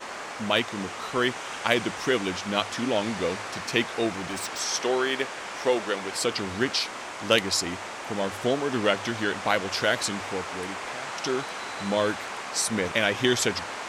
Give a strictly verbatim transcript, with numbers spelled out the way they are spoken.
Michael McCurry. I had the privilege not too long ago to take over this storied program with such a rich legacy from our former director here at Bible Tracts Incorporated, Pastor Mark Smith. And I hear such